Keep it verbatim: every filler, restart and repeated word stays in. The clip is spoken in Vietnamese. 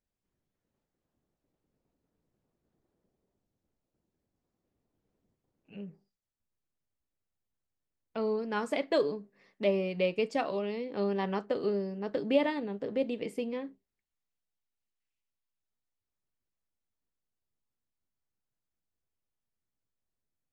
Ừ. Ừ, nó sẽ tự để để cái chậu đấy, ừ, là nó tự nó tự biết á, nó tự biết đi vệ sinh á.